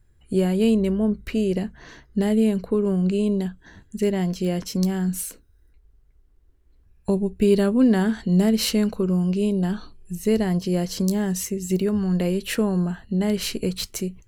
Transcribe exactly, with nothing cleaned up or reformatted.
yayo einemu omupiira nari enkurungu ina z'erangi ya kinyaasi. Obupiira buna narishi enkurungu ina z'erangi ya kinyaasi ziri omunda y'ekyoma narishi ekiti.